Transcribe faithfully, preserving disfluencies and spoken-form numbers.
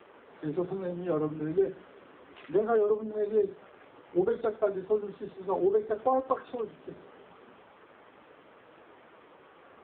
그래서 선생님이 여러분들에게 내가 여러분에게 오백 자까지 써줄 수 있어서 오백 자 꽉꽉 채워줄게.